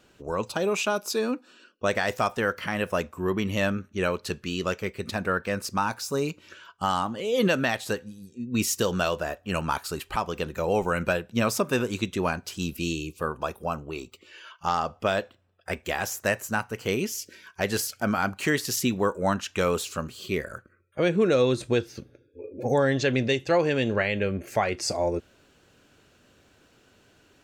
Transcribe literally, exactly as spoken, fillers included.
world title shot soon. Like, I thought they were kind of like grooming him, you know, to be like a contender against Moxley. Um, in a match that we still know that, you know, Moxley's probably going to go over him, but, you know, something that you could do on T V for like one week. Uh, but I guess that's not the case. I just, I'm, I'm curious to see where Orange goes from here. I mean, who knows with Orange? I mean, they throw him in random fights all the time.